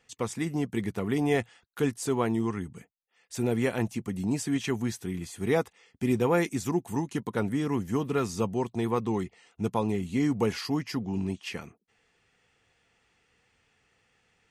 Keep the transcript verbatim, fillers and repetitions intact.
последнее приготовление к кольцеванию рыбы. Сыновья Антипа Денисовича выстроились в ряд, передавая из рук в руки по конвейеру ведра с забортной водой, наполняя ею большой чугунный чан.